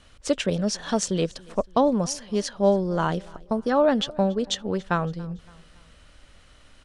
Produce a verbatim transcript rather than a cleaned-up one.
Citrinus has lived for almost his whole life on the orange on which we found him.